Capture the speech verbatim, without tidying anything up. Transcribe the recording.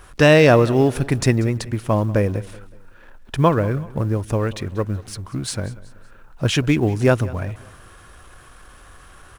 Today I was all for continuing to be farm bailiff. Tomorrow, on the authority of Robinson Crusoe, I should be all the other way.